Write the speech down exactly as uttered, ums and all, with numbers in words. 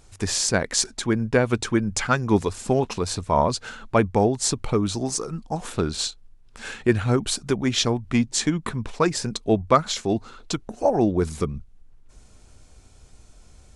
this sex to endeavour to entangle the thoughtless of ours by bold supposals and offers, in hopes that we shall be too complacent or bashful to quarrel with them.